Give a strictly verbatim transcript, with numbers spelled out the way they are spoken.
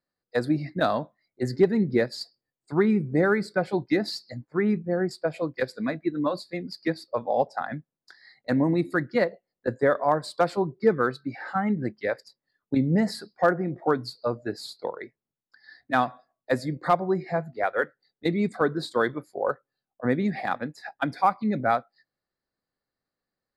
as we know, is given gifts, three very special gifts and three very special gifts that might be the most famous gifts of all time. And when we forget that there are special givers behind the gift, we miss part of the importance of this story. Now, as you probably have gathered, maybe you've heard this story before, or maybe you haven't. I'm talking about